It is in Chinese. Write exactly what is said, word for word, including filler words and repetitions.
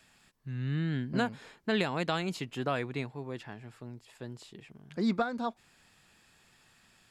嗯，那、嗯、那两位导演一起指导一部电影会不会产生分分歧是吗？一般他